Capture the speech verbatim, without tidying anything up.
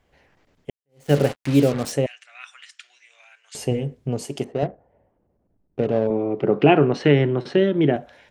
ese respiro, no sé, al trabajo, al estudio, a no sé, no sé qué sea. Pero, pero claro, no sé, no sé, mira.